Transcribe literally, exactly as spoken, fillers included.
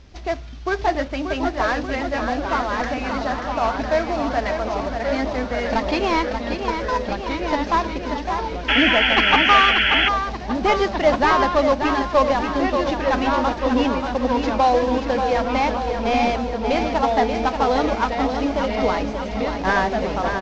Por fazer sem pensar, às vezes é bom falar, que aí ele já se toca e pergunta, né? Quando chega, pra quem é cerveja? Pra quem é? Pra quem é? Pra quem é? Você sabe o que você sabe? Exatamente. Ser desprezada quando opina sobre assuntos tipicamente masculinos, como futebol, lutas e até, é, mesmo que ela está falando, assuntos intelectuais. Ah, você fala.